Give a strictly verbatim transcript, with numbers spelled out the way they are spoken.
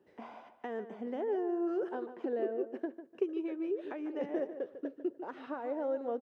Um, hello. Um, hello. Can you hear me? Are you there? Hi, Helen. Welcome